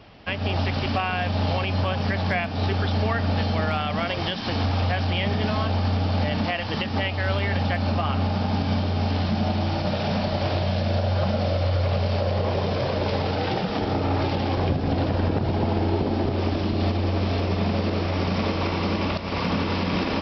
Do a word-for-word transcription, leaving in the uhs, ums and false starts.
nineteen sixty-five twenty foot Chris-Craft Super Sport that we're uh, running just to test the engine on, and headed the dip tank earlier to check the bottom.